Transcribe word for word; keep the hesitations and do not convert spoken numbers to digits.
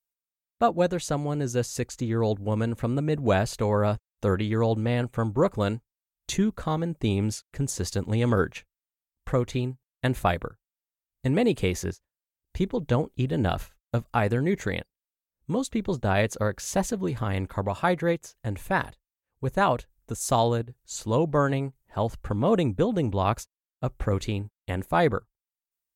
But whether someone is a sixty-year-old woman from the Midwest or a thirty-year-old man from Brooklyn, two common themes consistently emerge: protein and fiber. In many cases, people don't eat enough of either nutrient. Most people's diets are excessively high in carbohydrates and fat, without the solid, slow-burning, health-promoting building blocks of protein and fiber.